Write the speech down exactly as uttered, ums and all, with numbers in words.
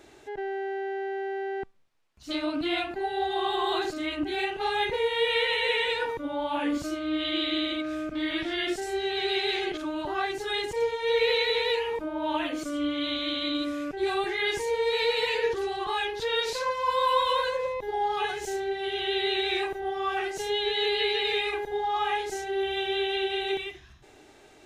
旧年过，新年来临，欢喜日日新，主爱最近，欢喜有日新，主恩至深，欢喜欢喜欢喜。